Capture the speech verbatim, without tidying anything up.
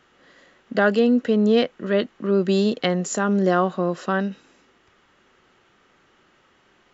Daging Penyet Red Ruby and SAM Lau Hor Fun